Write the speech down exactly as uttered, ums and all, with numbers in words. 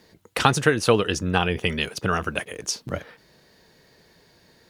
concentrated solar is not anything new. It's been around for decades. Right.